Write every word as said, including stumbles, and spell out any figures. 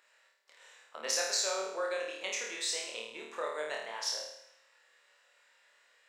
On this episode, we're going to be introducing a new program at NASA.